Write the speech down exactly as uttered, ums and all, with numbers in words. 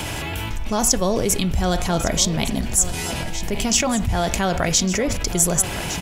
Last of all is impeller calibration maintenance. The Castrol impeller calibration drift is less